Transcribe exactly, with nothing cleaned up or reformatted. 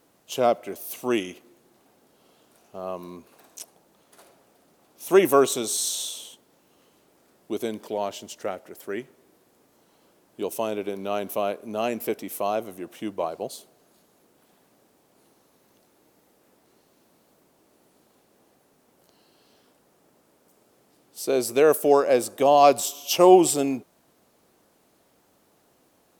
chapter three. Um, three verses within Colossians chapter three. You'll find it in nine fifty-five of your pew Bibles. It says, therefore, as God's chosen